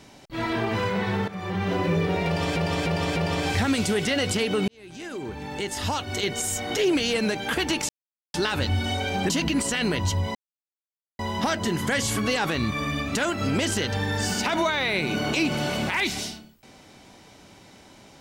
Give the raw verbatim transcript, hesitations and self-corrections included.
Coming to a dinner table near you. It's hot, it's steamy, and the critics love it. The chicken sandwich. Hot and fresh from the oven. Don't miss it. Subway! Eat fresh!